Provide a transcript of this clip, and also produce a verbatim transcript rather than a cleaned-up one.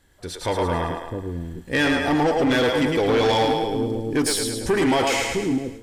Just cover on it. And I'm hoping that'll keep the oil out. It's pretty much